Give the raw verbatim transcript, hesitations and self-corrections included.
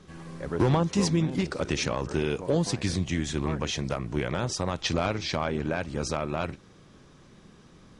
Romantizmin ilk ateşi aldığı on sekizinci yüzyılın başından bu yana sanatçılar, şairler, yazarlar